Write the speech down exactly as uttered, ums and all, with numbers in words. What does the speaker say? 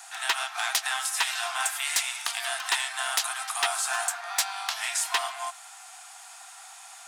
Never back down, still on my feet. You're not there now, gotta go outside. Make small move.